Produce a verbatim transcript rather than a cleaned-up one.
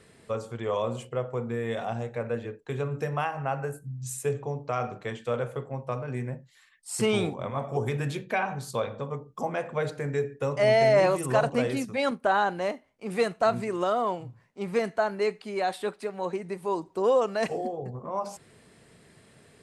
Velozes e Furiosos para poder arrecadar dinheiro, porque já não tem mais nada de ser contado, que a história foi contada ali, né? Tipo, Sim, é uma corrida de carro só. Então, como é que vai estender tanto? Não tem é, nem os vilão caras têm para que isso. inventar, né? Inventar vilão, inventar nego que achou que tinha morrido e voltou, né? Pô, nossa.